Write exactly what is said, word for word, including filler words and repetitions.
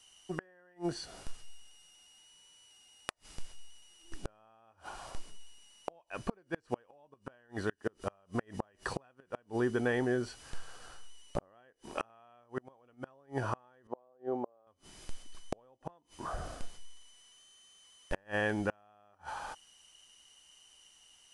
bearings, uh, all, put it this way, all the bearings are uh, made by Clevitt, I believe the name is. All right, uh, we went with a Melling high volume uh, oil pump, and uh,